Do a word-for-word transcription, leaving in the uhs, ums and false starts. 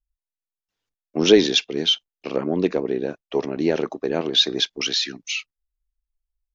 Uns anys després, Ramon de Cabrera tornaria a recuperar les seves possessions.